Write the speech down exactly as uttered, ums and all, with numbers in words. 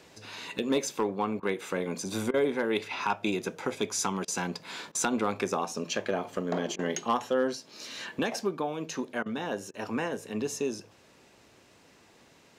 It makes for one great fragrance. It's very, very happy. It's a perfect summer scent. Sundrunk is awesome. Check it out from Imaginary Authors. Next, we're going to Hermes. Hermes, and this is